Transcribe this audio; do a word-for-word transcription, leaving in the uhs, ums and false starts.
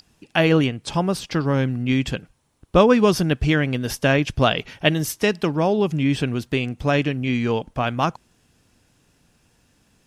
alien Thomas Jerome Newton. Bowie wasn't appearing in the stage play, and instead the role of Newton was being played in New York by Michael